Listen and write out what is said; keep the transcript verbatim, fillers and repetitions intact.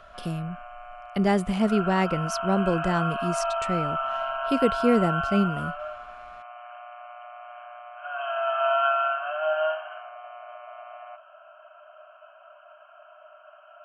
came, and as the heavy wagons rumbled down the east trail, he could hear them plainly.